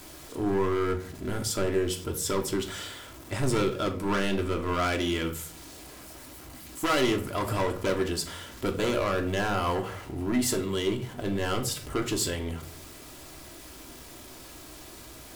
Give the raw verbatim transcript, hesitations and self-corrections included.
or not ciders, but seltzers. It has a, a brand of a variety of variety of alcoholic beverages, but they are now recently announced purchasing